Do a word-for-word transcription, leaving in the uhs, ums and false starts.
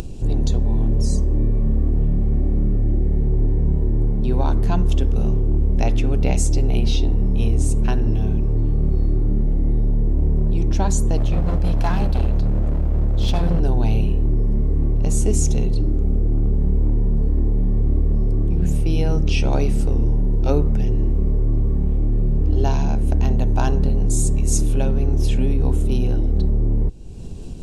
moving towards. You are comfortable that your destination is unknown. You trust that you will be guided, shown the way, assisted. You feel joyful, open. Love and abundance is flowing through your field.